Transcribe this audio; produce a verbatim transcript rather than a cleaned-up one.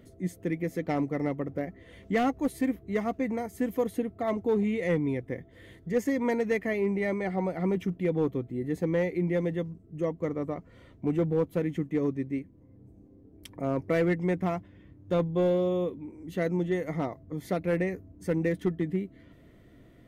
इस तरीके से काम करना पड़ता है। यहाँ को सिर्फ यहाँ पे ना सिर्फ और सिर्फ काम को ही अहमियत है। जैसे मैंने देखा है इंडिया में हम हमें छुट्टियां बहुत होती है। जैसे मैं इंडिया में जब जॉब करता था मुझे बहुत सारी छुट्टियां होती थी। प्राइवेट में था तब शायद मुझे हाँ सैटरडे संडे छुट्टी थी।